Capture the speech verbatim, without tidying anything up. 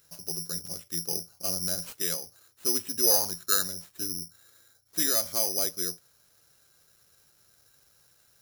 possible to bring much people on a mass scale. So we should do our own experiments to figure out how likely or